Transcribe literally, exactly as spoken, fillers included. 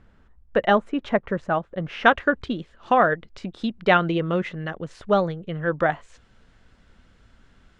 But Elsie checked herself and shut her teeth hard to keep down the emotion that was swelling in her breast.